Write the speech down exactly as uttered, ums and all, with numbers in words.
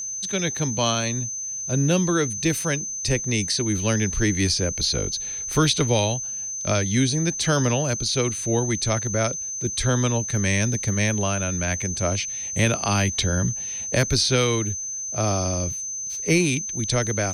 is going to combine a number of different techniques that we've learned in previous episodes. First of all, uh, using the terminal, episode four, we talk about the terminal command, the command line on Macintosh, and iTerm. Episode uh, eight, we talk about